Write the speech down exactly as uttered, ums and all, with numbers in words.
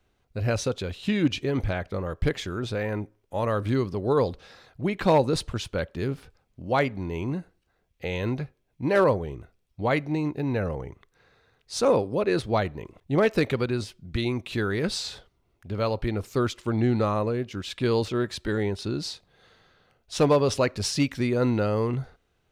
that has such a huge impact on our pictures and on our view of the world. We call this perspective widening and narrowing. Widening and narrowing. So, what is widening? You might think of it as being curious, developing a thirst for new knowledge or skills or experiences. Some of us like to seek the unknown.